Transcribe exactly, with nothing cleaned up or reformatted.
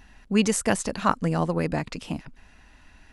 We discussed it hotly all the way back to camp.